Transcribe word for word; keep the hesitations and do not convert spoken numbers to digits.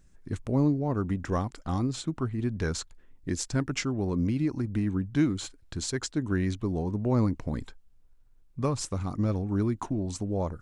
If boiling water be dropped on the superheated disc, its temperature will immediately be reduced to six degrees below the boiling point. Thus, the hot metal really cools the water.